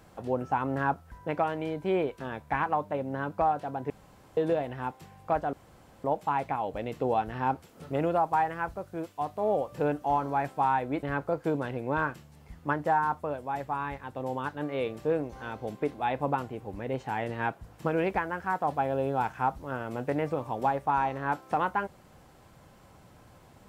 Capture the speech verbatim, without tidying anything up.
วนซ้ำนะครับในกรณีที่การ์ดเราเต็มนะครับก็จะบันทึกเรื่อยๆนะครับก็จะลบไฟล์เก่าไปในตัวนะครับเมนูต่อไปนะครับก็คือ Auto Turn On Wi-Fi with นะครับก็คือหมายถึงว่ามันจะเปิด Wi-Fi อัตโนมัตินั่นเองซึ่งผมปิดไว้เพราะบางทีผมไม่ได้ใช้นะครับมาดูที่การตั้งค่าต่อไปกันเลยดีกว่าครับมันเป็นในส่วนของ Wi-Fi นะครับสามารถตั้ง